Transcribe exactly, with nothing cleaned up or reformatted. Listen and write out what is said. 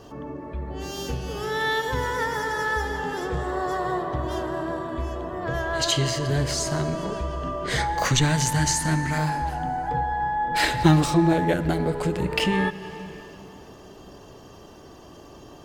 چیزی دستم بود، کجا از دستم رفت؟ من میخوام برگردم به کودکی.